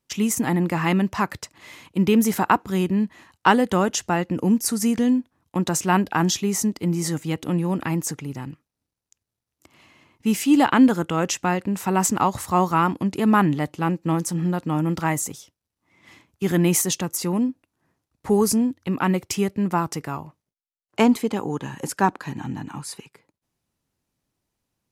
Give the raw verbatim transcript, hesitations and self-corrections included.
schließen einen geheimen Pakt, in dem sie verabreden, alle Deutschbalten umzusiedeln und das Land anschließend in die Sowjetunion einzugliedern. Wie viele andere Deutschbalten verlassen auch Frau Rahm und ihr Mann Lettland neunzehnhundertneununddreißig. Ihre nächste Station? Posen im annektierten Warthegau. Entweder oder, es gab keinen anderen Ausweg.